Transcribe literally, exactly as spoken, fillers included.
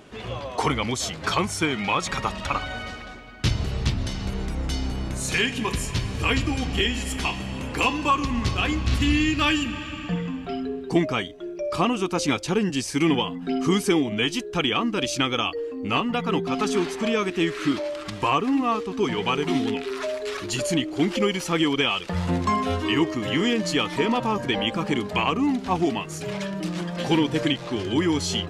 これがもし完成間近だったら、世紀末大道芸術家ガンバルンナインティナイン。今回彼女たちがチャレンジするのは、風船をねじったり編んだりしながら何らかの形を作り上げていくバルーンアートと呼ばれるもの。実に根気のいる作業である。よく遊園地やテーマパークで見かけるバルーンパフォーマンス。このテクニックを応用し、